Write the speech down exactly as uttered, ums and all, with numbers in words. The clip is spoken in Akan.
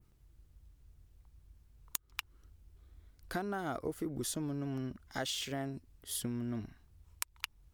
Kan a ofi bosom no mu ahyerɛn sum no mu.